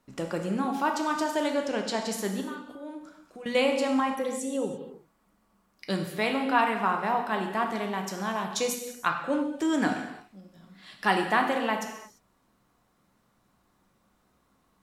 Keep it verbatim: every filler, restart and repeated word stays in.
Uite că din nou facem această legătură. Ceea ce sădim acum, culegem mai târziu. În felul în care va avea o calitate relațională acest acum tânăr. Da. Calitate relațională.